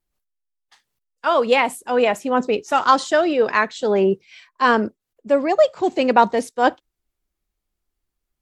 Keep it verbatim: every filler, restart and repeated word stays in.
Oh, yes. Oh, yes. He wants me. So I'll show you actually. Um, the really cool thing about this book